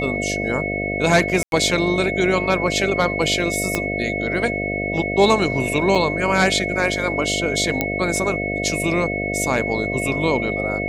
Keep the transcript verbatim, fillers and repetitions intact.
düşünüyor. Ya da herkes başarılıları görüyor, onlar başarılı, ben başarısızım diye görüyor ve mutlu olamıyor, huzurlu olamıyor ama her şeyden her şeyden başarı, şey, mutlu olan insanlar iç huzuru sahip oluyor, huzurlu oluyorlar abi.